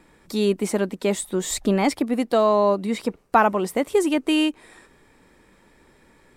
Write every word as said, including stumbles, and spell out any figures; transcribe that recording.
και τις ερωτικές τους σκηνές και επειδή το Deuce είχε πάρα πολλές τέτοιες, γιατί